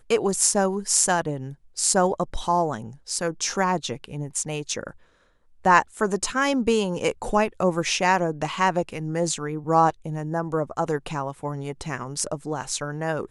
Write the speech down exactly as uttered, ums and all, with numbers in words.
It was so sudden, so appalling, so tragic in its nature, that for the time being it quite overshadowed the havoc and misery wrought in a number of other California towns of lesser note.